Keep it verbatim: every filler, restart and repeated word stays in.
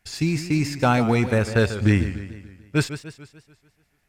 C C Skywave S S B. This